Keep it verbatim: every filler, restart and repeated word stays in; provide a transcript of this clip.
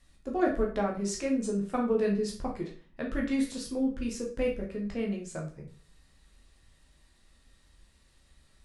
The boy put down his skins and fumbled in his pocket and produced a small piece of paper containing something.